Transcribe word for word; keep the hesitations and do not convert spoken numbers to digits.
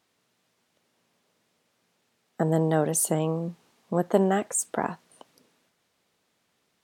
And then noticing with the next breath